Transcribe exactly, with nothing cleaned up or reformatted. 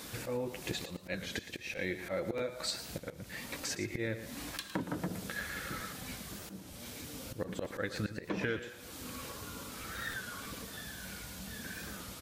fold just on the edge to just show you how it works. Um, you can see here, rod's operating as it should.